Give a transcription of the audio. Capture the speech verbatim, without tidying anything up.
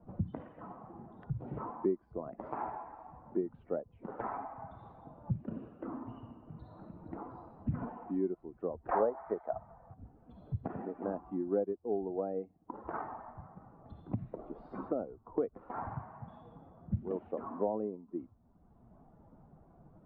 Big swing. Big stretch. Beautiful drop. Great pickup. Nick Matthew read it all the way. Just so quick. Willstrop volleying deep.